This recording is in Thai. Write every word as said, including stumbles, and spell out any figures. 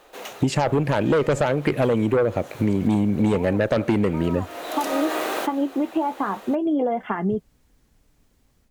วิชาพื้นฐานเลขภาษาอังกฤษอะไรอย่างนี้ด้วยไหมครับมีมีมีอย่างนั้นไหมตอนปีหนึ่งมีไหมคณิตคณิตวิทยาศาสตร์ไม่มีเลยค่ะมี